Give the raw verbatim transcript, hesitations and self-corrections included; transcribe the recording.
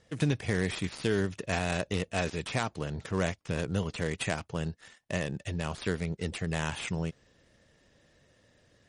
In the parish, you've served uh, as a chaplain, correct, a military chaplain, and, and now serving internationally.